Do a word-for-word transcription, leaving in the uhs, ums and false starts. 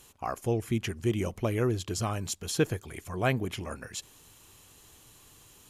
Our full-featured video player is designed specifically for language learners.